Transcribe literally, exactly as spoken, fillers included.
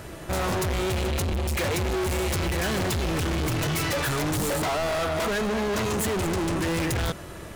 हम अपन जिंदगी